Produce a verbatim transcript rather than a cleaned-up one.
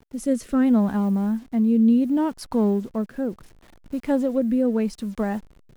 This is final, Alma, and you need not scold or coax, because it would be a waste of breath.